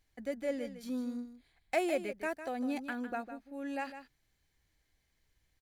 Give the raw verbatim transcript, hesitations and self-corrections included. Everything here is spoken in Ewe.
Dede le dzĩe eye ɖeka tɔ nye aŋgba ƒuƒu la.